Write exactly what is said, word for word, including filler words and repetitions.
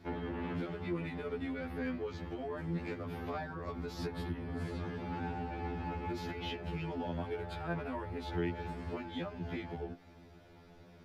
W N E W F M was born in the fire of the sixties. The station came along at a time in our history when young people